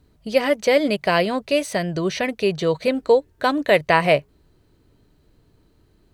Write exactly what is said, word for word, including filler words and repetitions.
यह जल निकायों के संदूषण के जोखिम को कम करता है।